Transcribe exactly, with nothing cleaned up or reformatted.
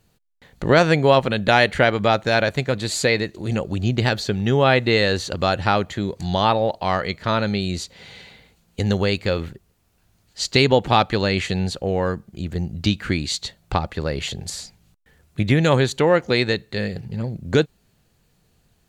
But rather than go off on a diatribe about that, I think I'll just say that you know we need to have some new ideas about how to model our economies in the wake of stable populations or even decreased populations. We do know historically that uh, you know good